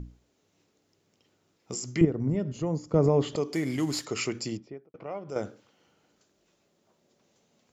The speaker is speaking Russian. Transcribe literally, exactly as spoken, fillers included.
сбер, мне джон сказал что ты люська шутить это правда